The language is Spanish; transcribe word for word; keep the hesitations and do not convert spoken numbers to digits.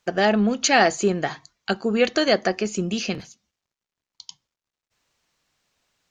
guardar mucha hacienda, a cubierto de ataques indígenas.